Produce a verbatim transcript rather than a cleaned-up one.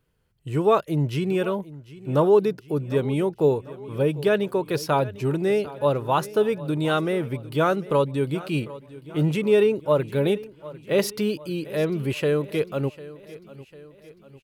युवा इंजीनियरों, नवोदित उद्यमियों को वैज्ञानिकों के साथ जुड़ने और वास्तविक दुनिया में विज्ञान प्रौद्योगिकी, इंजीनियरिंग और गणित, एसटीईएम विषयों के अनु